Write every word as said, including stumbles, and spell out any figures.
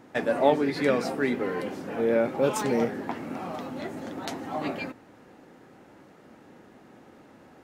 That always yells Freebird. Yeah, that's me.